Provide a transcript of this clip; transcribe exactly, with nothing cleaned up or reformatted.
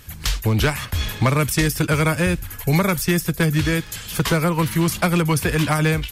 ونجح مرة بسياسة الإغراءات ومرة بسياسة التهديدات في التغلغل في وسط أغلب وسائل الإعلام.